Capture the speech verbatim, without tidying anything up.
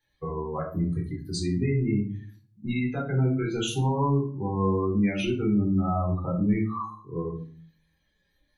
от них каких-то заявлений. И так оно и произошло. Неожиданно на выходных